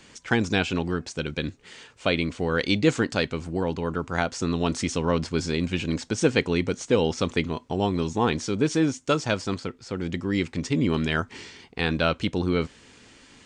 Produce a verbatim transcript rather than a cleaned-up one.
transnational groups that have been fighting for a different type of world order, perhaps, than the one Cecil Rhodes was envisioning specifically, but still something along those lines. So this is does have some sort of degree of continuum there, and uh, people who have